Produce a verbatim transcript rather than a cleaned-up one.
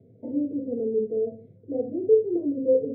Library thermometer. Library thermometer is